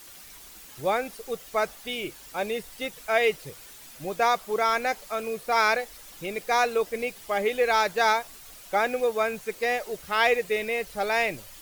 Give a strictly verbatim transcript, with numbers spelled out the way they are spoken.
वंश उत्पत्ति अनिश्चित अछि, मुदा पुराणक अनुसार हिनका लोकनिक पहिल राजा कण्व वंशकेँ उखाड़ि देने छलनि।